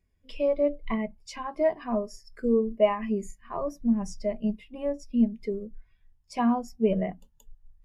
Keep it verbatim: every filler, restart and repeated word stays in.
Educated at Charterhouse School where his housemaster introduced him to Charles Willem.